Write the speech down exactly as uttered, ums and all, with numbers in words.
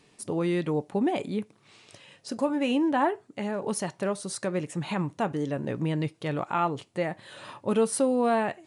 står ju då på mig. Så kommer vi in där eh, och sätter oss och ska vi liksom hämta bilen nu med nyckel och allt det. Och då så